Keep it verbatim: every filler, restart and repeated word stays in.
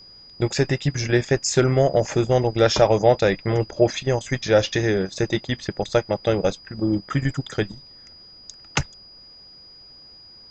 Donc cette équipe, je l'ai faite seulement en faisant donc l'achat-revente avec mon profit. Ensuite, j'ai acheté euh, cette équipe. C'est pour ça que maintenant, il ne me reste plus, plus du tout de crédit.